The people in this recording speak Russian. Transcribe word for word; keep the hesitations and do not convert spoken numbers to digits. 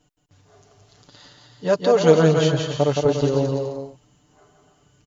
Я тоже раньше хорошо делал.